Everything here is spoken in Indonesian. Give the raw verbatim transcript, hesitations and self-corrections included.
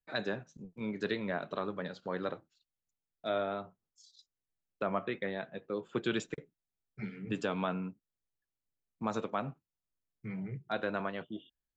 aja, jadi nggak terlalu banyak spoiler. Uh, dalam arti kayak itu futuristik hmm. di zaman masa depan, hmm. ada namanya